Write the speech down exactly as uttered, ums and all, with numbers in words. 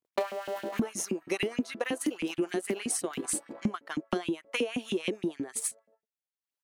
Mais um grande brasileiro nas eleições. Uma campanha T R E Minas.